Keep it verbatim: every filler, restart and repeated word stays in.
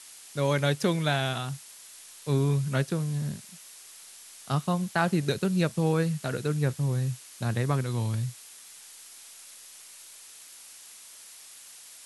Rồi, nói chung là ừ, nói chung ờ không, tao thì đợi tốt nghiệp thôi, tao đợi tốt nghiệp thôi là lấy bằng được rồi.